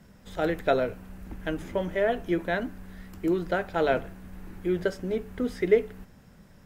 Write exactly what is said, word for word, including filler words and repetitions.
solid color, and from here you can use the color. You just need to select